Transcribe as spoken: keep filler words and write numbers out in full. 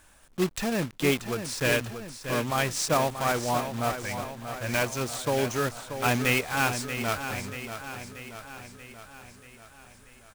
Lieutenant Gatewood said, "For myself I want nothing, and as a soldier I may ask nothing."